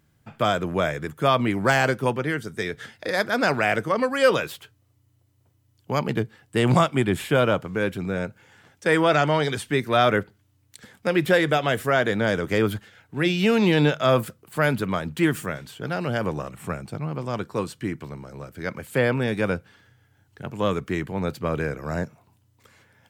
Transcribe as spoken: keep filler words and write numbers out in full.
by the way. They've called me radical, but here's the thing. I'm not radical. I'm a realist. Want me to? They want me to shut up. Imagine that. Tell you what, I'm only going to speak louder. Let me tell you about my Friday night, okay? It was a reunion of friends of mine, dear friends. And I don't have a lot of friends. I don't have a lot of close people in my life. I got my family. I got a couple other people, and that's about it, all right?